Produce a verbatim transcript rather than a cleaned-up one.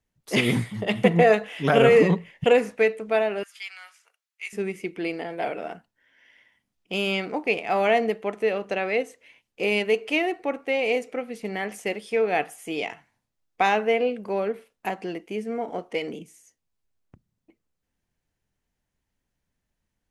Sí, Re- claro. respeto para los chinos y su disciplina, la verdad. Em, ok, ahora en deporte otra vez. Eh, ¿de qué deporte es profesional Sergio García? ¿Pádel, golf, atletismo o tenis?